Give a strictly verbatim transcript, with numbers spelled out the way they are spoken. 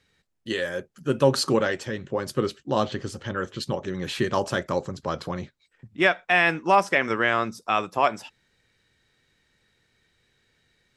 Yeah, the Dogs scored eighteen points, but it's largely because of Penrith just not giving a shit. I'll take Dolphins by twenty. Yep, and last game of the round, uh, the Titans